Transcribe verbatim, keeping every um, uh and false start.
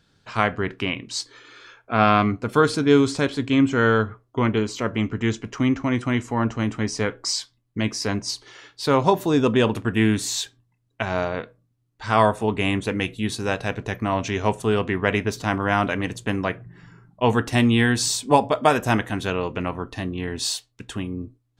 hybrid games. Um, the first of those types of games are going to start being produced between twenty twenty-four and twenty twenty-six. Makes sense. So hopefully they'll be able to produce uh, powerful games that make use of that type of technology. Hopefully it'll be ready this time around. I mean, it's been like over ten years. Well, by the time it comes out, it'll have been over ten years between